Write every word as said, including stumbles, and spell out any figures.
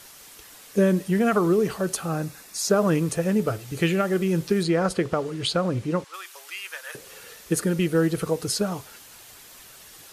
then you're going to have a really hard time selling to anybody because you're not going to be enthusiastic about what you're selling. If you don't really believe in it, it's going to be very difficult to sell.